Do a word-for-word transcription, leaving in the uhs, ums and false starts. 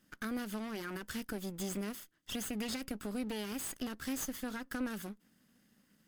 Un avant et un après covid dix-neuf, je sais déjà que pour U B S, la presse se fera comme avant.